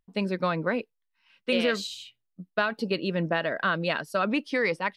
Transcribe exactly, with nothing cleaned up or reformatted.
things are going great. Things Ish. are about to get even better. Um, yeah. So I'd be curious. Actually,